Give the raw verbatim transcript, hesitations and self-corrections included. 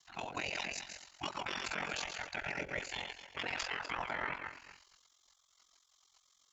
Oh wait, welcome to the Daily Briefing. My name is Eric Malvera.